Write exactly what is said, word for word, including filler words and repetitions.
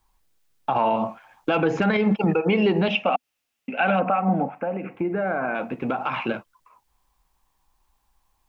اه لا، بس انا يمكن بميل للناشفه، بيبقى لها طعم مختلف كده، بتبقى احلى.